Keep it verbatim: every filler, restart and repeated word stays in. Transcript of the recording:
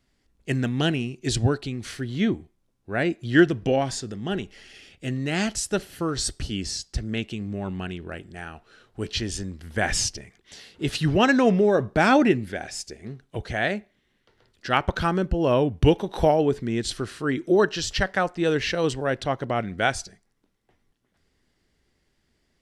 and the money is working for you, right? You're the boss of the money. And that's the first piece to making more money right now, which is investing. If you want to know more about investing, okay, drop a comment below, book a call with me. It's for free. Or just check out the other shows where I talk about investing.